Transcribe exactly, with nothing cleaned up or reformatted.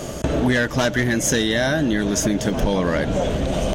We are Clap Your Hands, Say Yeah, and you're listening to Polaroid.